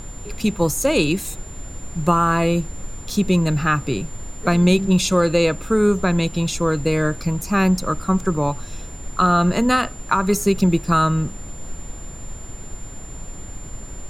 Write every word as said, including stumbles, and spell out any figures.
people safe by keeping them happy, by making sure they approve, by making sure they're content or comfortable. Um, and that obviously can become